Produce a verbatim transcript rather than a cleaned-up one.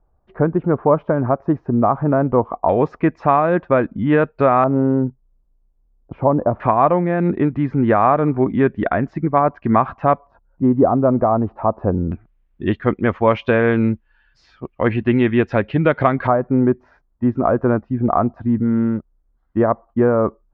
könnte ich mir vorstellen, hat sich im Nachhinein doch ausgezahlt, weil ihr dann schon Erfahrungen in diesen Jahren, wo ihr die Einzigen wart, gemacht habt, die die anderen gar nicht hatten. Ich könnte mir vorstellen, solche Dinge wie jetzt halt Kinderkrankheiten mit diesen alternativen Antrieben, die habt ihr